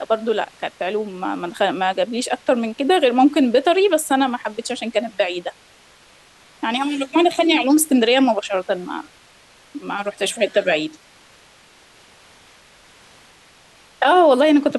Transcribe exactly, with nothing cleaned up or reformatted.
برضو لا كانت علوم ما ما دخل- ما جابليش اكتر من كده، غير ممكن بيطري، بس انا ما حبيتش عشان كانت بعيده. يعني هو المجموع دخلني علوم اسكندريه مباشره، ما ما رحتش في حته بعيد. اه والله انا كنت